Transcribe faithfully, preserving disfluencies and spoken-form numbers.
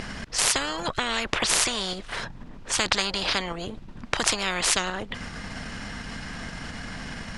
So I perceive, said Lady Henry, putting her aside.